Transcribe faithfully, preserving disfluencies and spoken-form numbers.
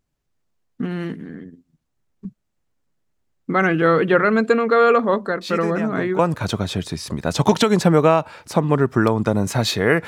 Mm, bueno, yo, yo realmente nunca veo los Oscars, pero 시드니 bueno, hay... 항공권 가져가실 수 있습니다. 적극적인 참여가 선물을 불러온다는 사실